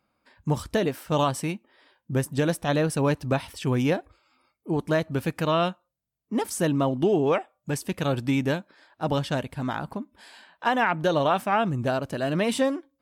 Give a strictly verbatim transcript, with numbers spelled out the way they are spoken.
مختلف في راسي، بس جلست عليه وسويت بحث شوية وطلعت بفكرة نفس الموضوع بس فكرة جديدة أبغى أشاركها معكم. أنا عبد الله رافعة من دائرة الأنيميشن،